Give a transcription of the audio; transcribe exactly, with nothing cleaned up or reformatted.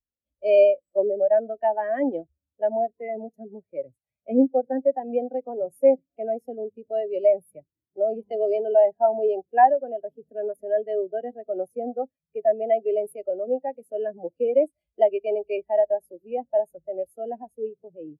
eh, conmemorando cada año la muerte de muchas mujeres. Es importante también reconocer que no hay solo un tipo de violencia, ¿no? Y este gobierno lo ha dejado muy en claro con el Registro Nacional de Deudores, reconociendo que también hay violencia económica, que son las mujeres las que tienen que dejar atrás sus vidas para sostener solas a sus hijos e hijas.